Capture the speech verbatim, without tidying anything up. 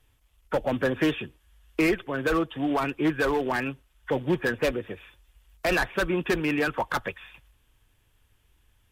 for compensation, eight point zero two one eight zero one for goods and services, and a seventy million for capex.